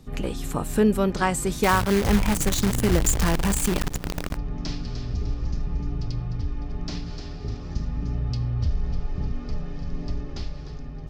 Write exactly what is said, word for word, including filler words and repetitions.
vor fünfunddreißig Jahren im hessischen Philippsthal passiert.